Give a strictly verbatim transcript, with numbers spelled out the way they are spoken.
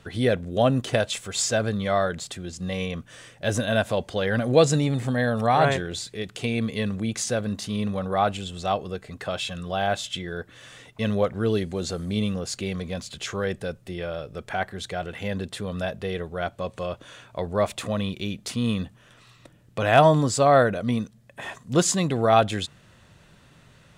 He had one catch for seven yards to his name as an N F L player, and it wasn't even from Aaron Rodgers. Right. It came in week seventeen when Rodgers was out with a concussion last year in what really was a meaningless game against Detroit that the uh, the Packers got it handed to him that day to wrap up a, a rough twenty eighteen. But Allen Lazard, I mean, listening to Rodgers,